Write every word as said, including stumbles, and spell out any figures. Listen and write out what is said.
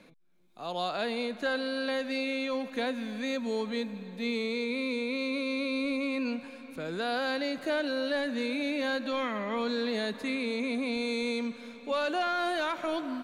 أرأيت الذي يكذب بالدين فذلك الذي يدع اليتيم ولا يحض